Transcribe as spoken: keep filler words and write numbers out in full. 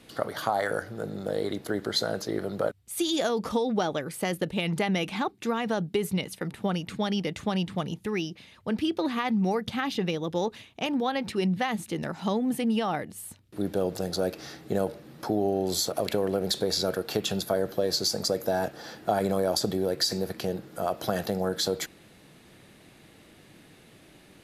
probably higher than the eighty-three percent even. But C E O Cole Weller says the pandemic helped drive up business from twenty twenty to twenty twenty-three when people had more cash available and wanted to invest in their homes and yards. We build things like, you know, pools, outdoor living spaces, outdoor kitchens, fireplaces, things like that. Uh, you know, we also do like significant uh, planting work. So